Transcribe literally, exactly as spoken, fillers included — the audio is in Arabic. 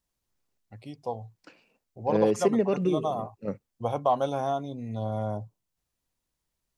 اكيد طبعا. وبرضه آه، حاجه من سيبني الحاجات اللي برضو. انا آه. بحب اعملها، يعني ان